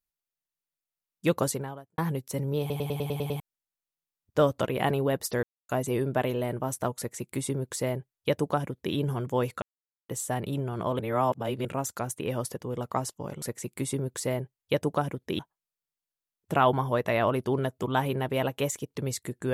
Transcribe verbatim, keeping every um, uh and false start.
Joko sinä olet nähnyt sen miehen? Tohtori Annie Webster kaisi ympärilleen vastaukseksi kysymykseen ja tukahdutti inhon voihkaidessään innon Olni Raalbaivin raskaasti ehostetuilla kasvoilla kysymykseen ja tukahdutti. Traumahoitaja oli tunnettu lähinnä vielä keskittymiskykyä